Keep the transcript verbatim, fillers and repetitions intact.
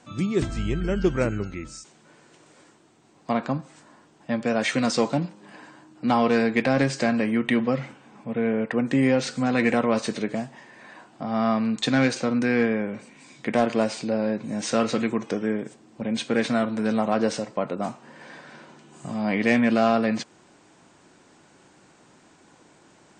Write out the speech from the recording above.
V S G in Nandu brand lungis. வணக்கம், என் பேர் அஸ்வின் அசோகன். நான் ஒரு கிட்டாரிஸ்ட் அண்ட் யூடியூபர். ஒரு டுவெண்ட்டி இயர்ஸ்க்கு மேலே கிட்டார் வாசிச்சுட்டு இருக்கேன். சின்ன வயசுலேருந்து கிட்டார் கிளாஸில் என் சார் சொல்லி கொடுத்தது, ஒரு இன்ஸ்பிரேஷனாக இருந்தது எல்லாம் ராஜா சார் பாட்டு தான். இளையநிலா